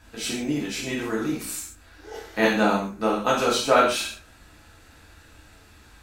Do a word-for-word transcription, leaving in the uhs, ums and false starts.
that she needed. She needed relief. And um, the unjust judge